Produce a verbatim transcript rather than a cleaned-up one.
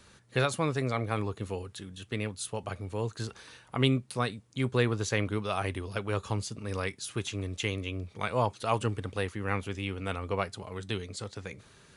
Because that's one of the things I'm kind of looking forward to, just being able to swap back and forth. Because, I mean, like, you play with the same group that I do. Like, we are constantly, like, switching and changing. Like, oh, I'll jump in and play a few rounds with you, and then I'll go back to what I was doing, sort of thing.